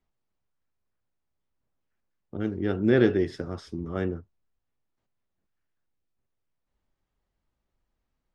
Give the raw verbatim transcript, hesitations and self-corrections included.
Aynen. Ya neredeyse aslında aynen.